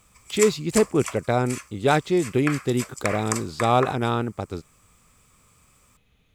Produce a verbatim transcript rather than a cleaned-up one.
چھِ أسۍ یِتھٕے پٲٹھۍ کَٹان یا چھِ أسۍ دوٚیِم طٔریٖقہٕ کَران زال اَنان پَتہٕ